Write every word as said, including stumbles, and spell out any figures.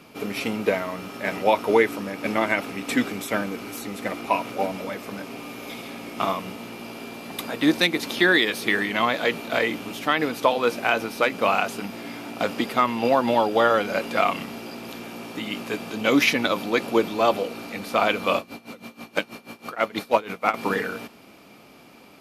the machine down and walk away from it and not have to be too concerned that this thing's going to pop while I'm away from it. Um, I do think it's curious here, you know, I, I, I was trying to install this as a sight glass, and I've become more and more aware that um, the, the, the notion of liquid level inside of a, a gravity flooded evaporator